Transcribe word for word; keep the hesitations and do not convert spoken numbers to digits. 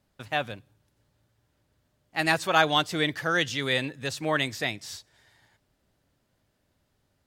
of heaven. And that's what I want to encourage you in this morning, saints.